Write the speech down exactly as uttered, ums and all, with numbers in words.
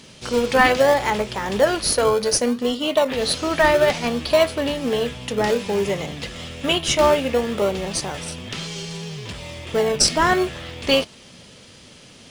screwdriver and a candle. So just simply heat up your screwdriver and carefully make twelve holes in it. Make sure you don't burn yourself. When it's done, take